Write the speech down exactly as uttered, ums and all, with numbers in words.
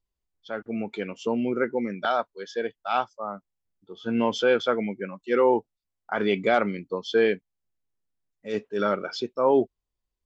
o sea, como que no son muy recomendadas, puede ser estafa, entonces no sé, o sea, como que no quiero arriesgarme, entonces, este, la verdad sí he estado